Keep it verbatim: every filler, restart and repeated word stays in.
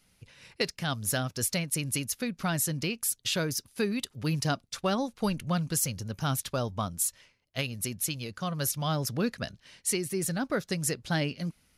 It comes after Stats N Z's Food Price Index shows food went up twelve point one percent in the past twelve months. A N Z senior economist Miles Workman says there's a number of things at play in